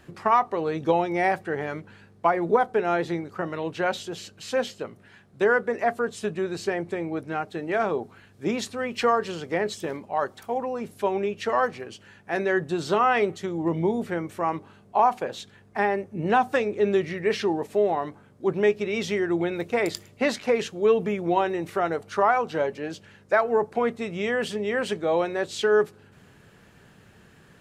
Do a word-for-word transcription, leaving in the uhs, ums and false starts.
properly going after him by weaponizing the criminal justice system. There have been efforts to do the same thing with Netanyahu. These three charges against him are totally phony charges, and they're designed to remove him from office. And nothing in the judicial reform would make it easier to win the case. His case will be won in front of trial judges that were appointed years and years ago and that serve